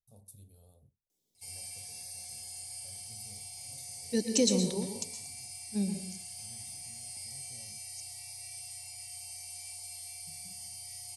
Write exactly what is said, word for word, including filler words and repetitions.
터뜨리면 음악가들이 사실 잘 몇 개 정도? 응.